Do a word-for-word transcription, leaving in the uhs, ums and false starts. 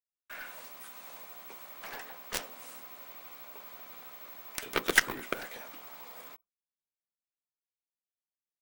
to put the screws back in.